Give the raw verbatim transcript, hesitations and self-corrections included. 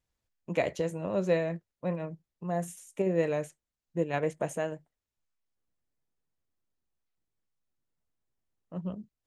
gachas, ¿no? O sea, bueno, más que de las de la vez pasada. Ujú.